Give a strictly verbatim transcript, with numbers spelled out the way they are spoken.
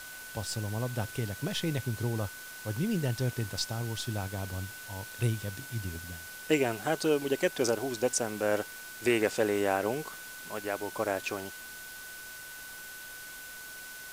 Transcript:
Passzolom a labdát, kérlek, mesélj nekünk róla, hogy mi minden történt a Star Wars világában a régebbi időkben. Igen, hát ugye kétezer-húsz december vége felé járunk, nagyjából karácsony